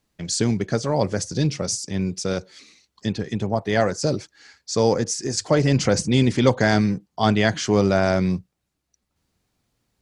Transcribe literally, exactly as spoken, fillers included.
soon, because they're all vested interests into into into what they are itself. So it's it's quite interesting. Even if you look um on the actual um